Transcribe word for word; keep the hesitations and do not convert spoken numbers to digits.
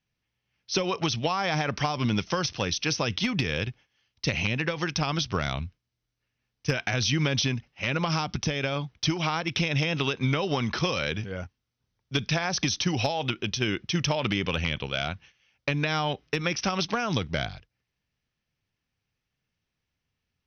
So it was why I had a problem in the first place, just like you did, to hand it over to Thomas Brown, to, as you mentioned, hand him a hot potato. Too hot, he can't handle it. No one could. Yeah. The task is too, haul to, to, too tall to be able to handle that. And now it makes Thomas Brown look bad.